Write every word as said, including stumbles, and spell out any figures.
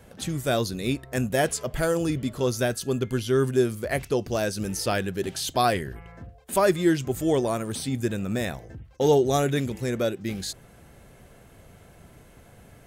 two thousand eight, and that's apparently because that's when the preservative ectoplasm inside of it expired. Five years before Lana received it in the mail. Although Lana didn't complain about it being